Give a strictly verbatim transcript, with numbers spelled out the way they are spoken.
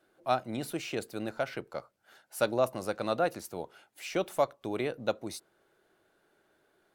о несущественных ошибках. Согласно законодательству, в счет-фактуре допустим